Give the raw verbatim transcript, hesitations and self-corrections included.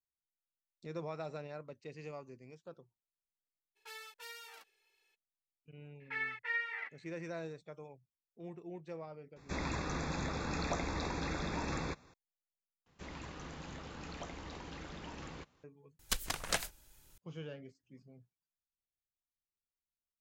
ये तो बहुत आसान है यार, बच्चे से जवाब दे देंगे इसका तो। हम्म। तो सीधा सीधा है इसका तो। ऊंट, ऊंट जवाब है इसका सीधा। वो खुश हो जाएंगे इस चीज में।